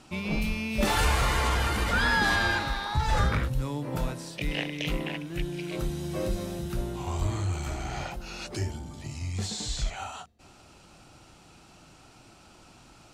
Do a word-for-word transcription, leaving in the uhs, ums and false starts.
No more sailors. Ah, delícia.